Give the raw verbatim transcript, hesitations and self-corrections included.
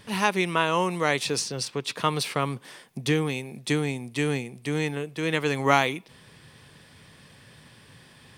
having my own righteousness, which comes from doing, doing, doing, doing, doing everything right.